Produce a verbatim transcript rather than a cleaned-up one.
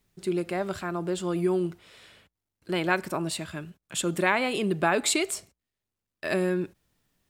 Natuurlijk, hè, we gaan al best wel jong. Nee, laat ik het anders zeggen. Zodra jij in de buik zit, um,